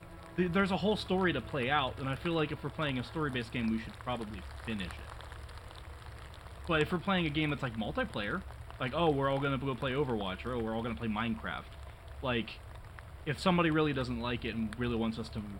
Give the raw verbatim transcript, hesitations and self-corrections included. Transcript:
There's a whole story to play out, and I feel like if we're playing a story-based game, we should probably finish it. But if we're playing a game that's like multiplayer, like, oh, we're all gonna go play Overwatch, or oh, we're all gonna play Minecraft, like, if somebody really doesn't like it and really wants us to move